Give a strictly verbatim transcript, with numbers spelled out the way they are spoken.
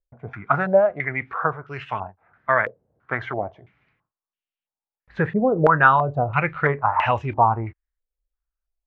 Other than that, you're going to be perfectly fine. All right, thanks for watching. So if you want more knowledge on how to create a healthy body,